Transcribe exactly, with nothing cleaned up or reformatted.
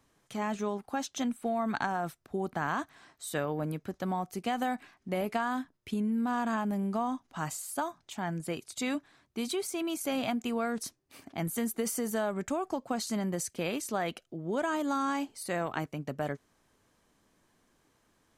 casual question form of 보다. So when you put them all together, 내가 빈말하는 거 봤어? Translates to, did you see me say empty words? And since this is a rhetorical question in this case, like, would I lie? So I think the better